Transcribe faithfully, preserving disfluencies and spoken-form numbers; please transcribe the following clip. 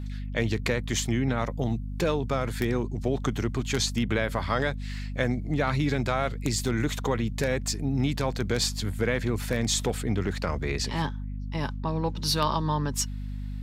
En je kijkt dus nu naar ontelbaar veel wolkendruppeltjes die blijven hangen. En ja, hier en daar is de luchtkwaliteit niet al te best. Vrij veel fijn stof in de lucht aanwezig. Ja, ja, maar we lopen dus wel allemaal met